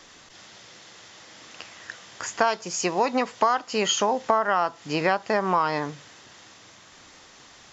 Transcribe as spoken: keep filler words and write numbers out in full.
Кстати, сегодня в партии шел парад девятое мая.